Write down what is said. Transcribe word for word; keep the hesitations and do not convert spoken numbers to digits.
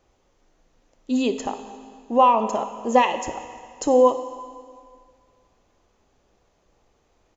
eat, want, that, to.